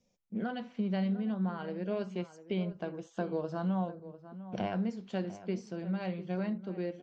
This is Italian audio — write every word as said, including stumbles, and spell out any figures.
Non è finita nemmeno male, però